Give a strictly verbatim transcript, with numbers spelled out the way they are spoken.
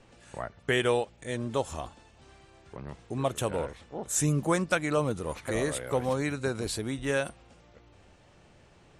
Bueno. Pero en Doha, coño, un marchador, cincuenta kilómetros, que es como ir desde Sevilla